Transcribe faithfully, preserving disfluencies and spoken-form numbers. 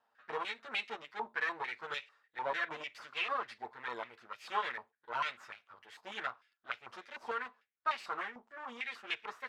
prevalentemente di comprendere come le variabili psicologiche, come la motivazione, l'ansia, l'autostima, la concentrazione, possono influire sulle prestazioni